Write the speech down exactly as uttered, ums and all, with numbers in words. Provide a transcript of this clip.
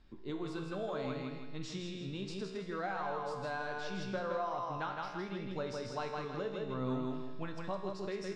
It was annoying, and she needs to figure out that she's better off not treating places like her living room when it's public spaces